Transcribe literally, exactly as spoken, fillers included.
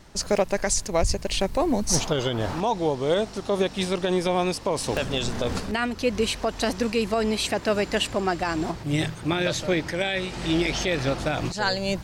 Skoro taka sytuacja, to trzeba pomóc. Myślę, że nie. Mogłoby, tylko w jakiś zorganizowany sposób. Pewnie, że tak. Nam kiedyś podczas drugiej wojny światowej też pomagano. Nie, mają swój kraj i niech siedzą tam. Żal mi